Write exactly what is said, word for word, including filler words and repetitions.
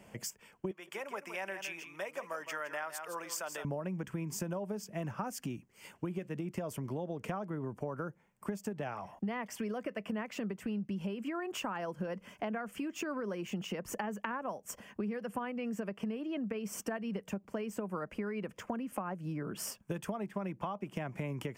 We begin with the energy mega merger announced early Sunday morning between Cenovus and Husky. We get the details from Global Calgary reporter Krista Dow. Next, we look at the connection between behavior in childhood and our future relationships as adults. We hear the findings of a Canadian-based study that took place over a period of twenty-five years. The twenty twenty Poppy campaign kicks